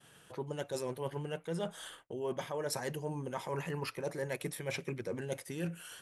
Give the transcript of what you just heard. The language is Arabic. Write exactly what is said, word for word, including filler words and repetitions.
مطلوب منك كذا وانت مطلوب منك كذا، وبحاول اساعدهم، بنحاول نحل المشكلات، لان اكيد في مشاكل بتقابلنا كتير.